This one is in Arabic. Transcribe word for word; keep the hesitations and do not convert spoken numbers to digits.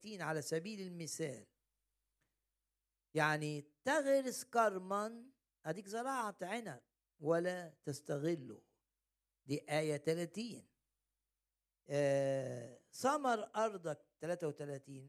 على سبيل المثال، يعني تغرس كرما اديك زراعة عنب ولا تستغله، دي آية ثلاثين. آه ثمر أرضك ثلاثة وثلاثين